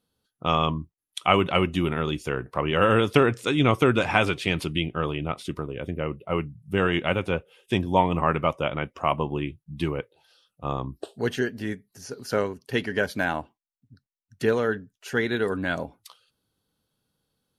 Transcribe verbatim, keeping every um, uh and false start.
Um, I would I would do an early third probably, or a third, you know, third that has a chance of being early, not super late. I think I would I would very I'd have to think long and hard about that, and I'd probably do it. Um, What's your do you, so take your guess now? Dillard traded or no?